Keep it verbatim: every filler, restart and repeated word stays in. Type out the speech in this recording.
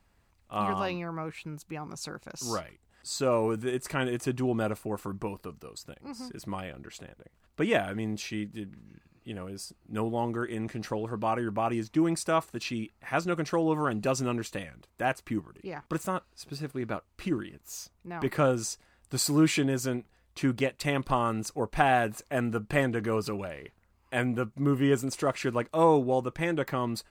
You're um, letting your emotions be on the surface. Right. So it's kind of, it's a dual metaphor for both of those things, mm-hmm. is my understanding. But yeah, I mean, she, you know, is no longer in control of her body. Her body is doing stuff that she has no control over and doesn't understand. That's puberty. Yeah. But it's not specifically about periods. No. Because the solution isn't to get tampons or pads and the panda goes away. And the movie isn't structured like, oh, well, the panda comes,